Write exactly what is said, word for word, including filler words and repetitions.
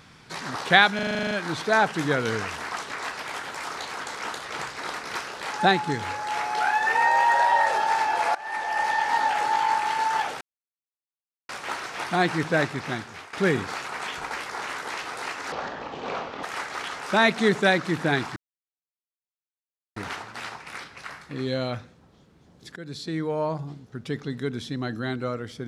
the cabinet and the staff together. Thank you. Thank you, thank you, thank you. Please. Thank you, thank you, thank you. The, uh, it's good to see you all, particularly good to see my granddaughter sitting